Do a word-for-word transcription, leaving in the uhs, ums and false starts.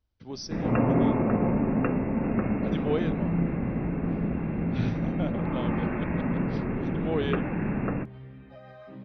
Você animou ele, mano. Não, animou ele.